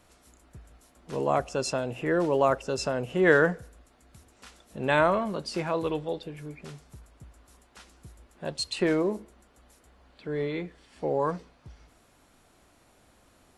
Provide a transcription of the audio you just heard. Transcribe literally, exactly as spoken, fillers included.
We'll lock this on here, we'll lock this on here. And now, let's see how little voltage we can. That's two, three, four.